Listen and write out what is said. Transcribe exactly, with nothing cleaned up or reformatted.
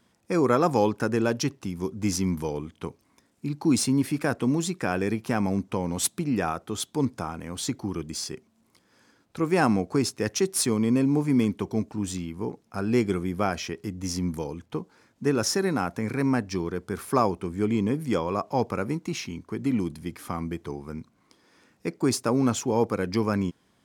È ora la volta dell'aggettivo disinvolto, il cui significato musicale richiama un tono spigliato, spontaneo, sicuro di sé. Troviamo queste accezioni nel movimento conclusivo, allegro, vivace e disinvolto, della serenata in re maggiore per flauto, violino e viola, opera venticinque di Ludwig van Beethoven. È questa una sua opera giovanile,